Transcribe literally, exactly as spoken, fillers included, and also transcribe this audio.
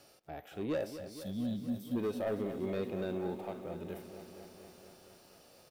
Actually, yes. You, you do this argument you make, and then we'll talk about the difference.